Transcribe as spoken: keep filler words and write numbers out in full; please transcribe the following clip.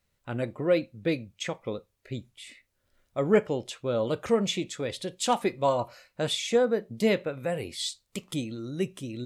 and a great big chocolate peach, a ripple twirl, a crunchy twist, a toffee bar, a sherbet dip, a very sticky, licky